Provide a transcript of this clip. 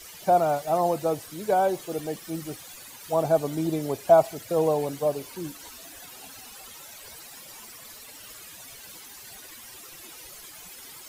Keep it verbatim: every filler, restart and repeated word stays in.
kind of, I don't know what it does for you guys, but it makes me just want to have a meeting with Pastor Pillow and Brother Sheets.